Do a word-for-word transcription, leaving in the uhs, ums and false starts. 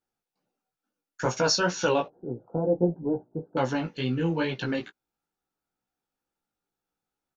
Professor Philip is credited with discovering a new way to make